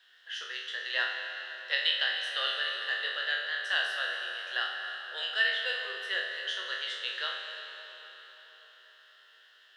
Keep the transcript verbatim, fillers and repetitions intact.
शुभेच्छा दिल्या. त्यांनी काही स्टॉलवरील खाद्यपदार्थांचा आस्वादही घेतला. ओंकारेश्वर ग्रुपचे अध्यक्ष मनीष निकम